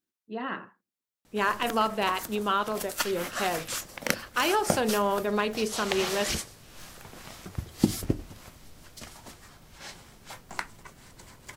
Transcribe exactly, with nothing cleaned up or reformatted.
Yeah. Yeah, I love that. You modeled it for your kids. I also know there might be somebody listening.